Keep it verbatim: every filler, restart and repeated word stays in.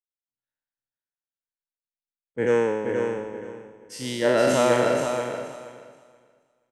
Pero, pero, sí, ya,